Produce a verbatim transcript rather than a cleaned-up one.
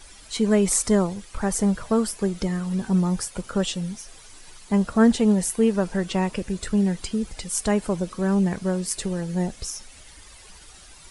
She lay still, pressing closely down amongst the cushions, and clenching the sleeve of her jacket between her teeth to stifle the groan that rose to her lips.